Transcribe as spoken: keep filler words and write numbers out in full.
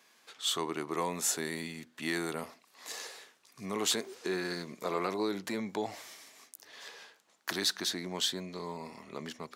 sobre bronce y piedra. No lo sé, eh, a lo largo del tiempo, ¿crees que seguimos siendo la misma persona?